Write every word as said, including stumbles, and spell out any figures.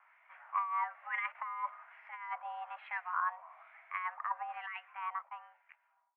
Uh, when I first saw the initial one, um, I really liked it, and I think